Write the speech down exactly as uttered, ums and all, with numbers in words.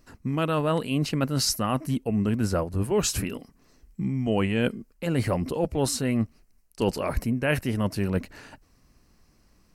maar dan wel eentje met een staat die onder dezelfde vorst viel. Mooie, elegante oplossing, tot achttien dertig natuurlijk.